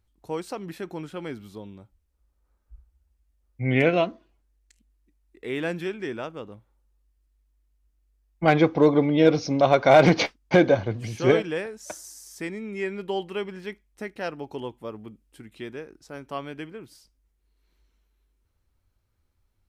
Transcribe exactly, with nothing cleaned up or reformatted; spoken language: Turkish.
koysam bir şey konuşamayız biz onunla. Niye lan? Eğlenceli değil abi adam. Bence programın yarısında hakaret eder bize. Şöyle, senin yerini doldurabilecek tek herbokolog var bu Türkiye'de. Sen tahmin edebilir misin?